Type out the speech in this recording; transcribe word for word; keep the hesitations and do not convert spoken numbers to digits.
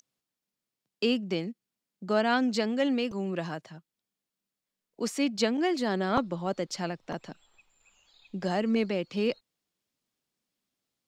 एक दिन गौरांग जंगल में घूम रहा था। उसे जंगल जाना बहुत अच्छा लगता था। घर में बैठे